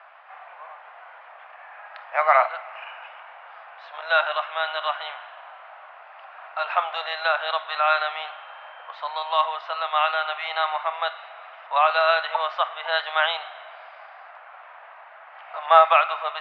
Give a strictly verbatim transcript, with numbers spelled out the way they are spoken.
اقرأ. بسم الله الرحمن الرحيم. الحمد لله رب العالمين، وصلى الله وسلم على نبينا محمد وعلى آله وصحبه أجمعين. أما بعد فب